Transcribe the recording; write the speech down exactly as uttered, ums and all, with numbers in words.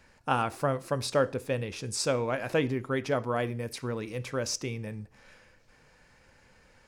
uh, from from start to finish. And so I, I thought you did a great job writing it. It's really interesting. And